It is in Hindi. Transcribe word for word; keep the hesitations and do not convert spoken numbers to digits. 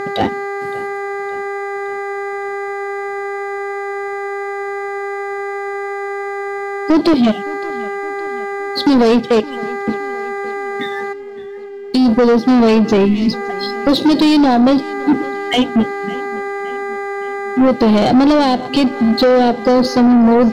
वो तो है, उसमें वही चाहिए, उसमें वही चाहिए, उसमें तो ये नॉर्मल वो तो है। मतलब आपके जो आपका उस समय मूड